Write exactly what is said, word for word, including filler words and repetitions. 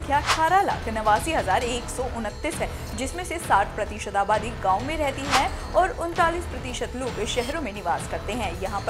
अठारह लाख नवासी हजार एक सौ उनतीस है, जिसमें से साठ प्रतिशत आबादी गाँव में रहती है और उनतालीस प्रतिशत लोग शहरों में निवास करते हैं। यहाँ पर